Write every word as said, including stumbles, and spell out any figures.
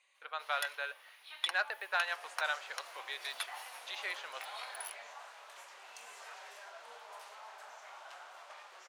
Van Valendel i na te pytania postaram się odpowiedzieć w dzisiejszym odcinku.